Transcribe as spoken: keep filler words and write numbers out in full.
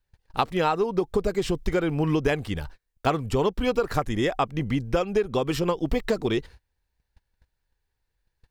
আপনি আদৌ দক্ষতাকে সত্যিকারের মূল্য দেন কিনা, কারণ জনপ্রিয়তার খাতিরে আপনি বিদ্বানদের গবেষণা উপেক্ষা করে